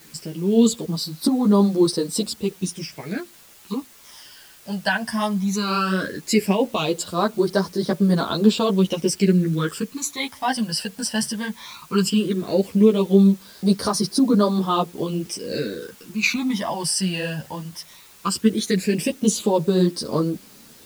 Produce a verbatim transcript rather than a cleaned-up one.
Was ist da los? Warum hast du zugenommen? Wo ist dein Sixpack? Bist du schwanger? So. Und dann kam dieser T V-Beitrag, wo ich dachte, ich habe mir da angeschaut, wo ich dachte, es geht um den World Fitness Day quasi, um das Fitnessfestival. Und es ging eben auch nur darum, wie krass ich zugenommen habe und äh, wie schlimm ich aussehe und was bin ich denn für ein Fitnessvorbild und